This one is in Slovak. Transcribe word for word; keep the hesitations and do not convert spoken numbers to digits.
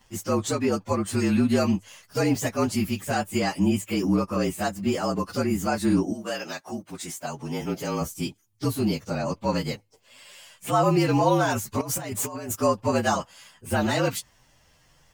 listov, čo by odporučili ľuďom, ktorým sa končí fixácia nízkej úrokovej sadzby alebo ktorí zvažujú úver na kúpu či stavbu nehnuteľnosti. Tu sú niektoré odpovede. Slavomír Molnár z ProSite Slovensko odpovedal: za najlepšie